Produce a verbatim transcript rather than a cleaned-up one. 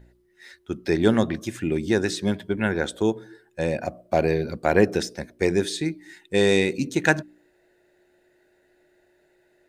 Το ότι τελειώνω αγγλική φιλολογία δεν σημαίνει ότι πρέπει να εργαστώ ε, απαραι, απαραίτητα στην εκπαίδευση ε, ή και κάτι